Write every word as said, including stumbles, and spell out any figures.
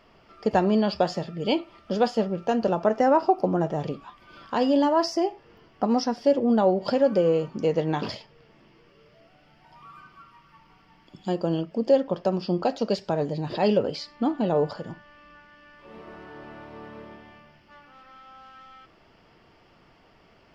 que también nos va a servir, ¿eh? Nos va a servir tanto la parte de abajo como la de arriba. Ahí en la base vamos a hacer un agujero de, de drenaje. Ahí con el cúter cortamos un cacho que es para el drenaje. Ahí lo veis, ¿no? El agujero.